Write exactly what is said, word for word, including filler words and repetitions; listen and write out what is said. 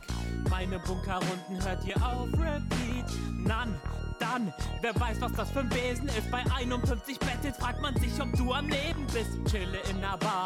Meine Bunkerrunden hört ihr auf Repeat. Nan, dann, wer weiß, was das für ein Wesen ist. Bei einundfünfzig Battles fragt man sich, ob du am Leben bist. Chille in der Bar